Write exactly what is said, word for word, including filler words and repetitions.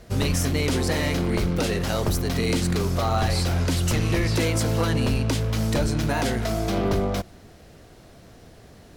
Makes the neighbors angry, but it helps the days go by. Tinder dates are plenty, doesn't matter who.